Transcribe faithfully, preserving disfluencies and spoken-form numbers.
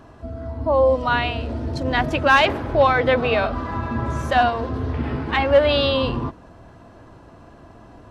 whole my gymnastic life for the Rio. So I really